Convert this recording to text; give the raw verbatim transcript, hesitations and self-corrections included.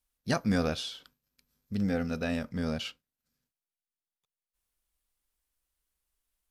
Yapmıyorlar. Bilmiyorum neden yapmıyorlar.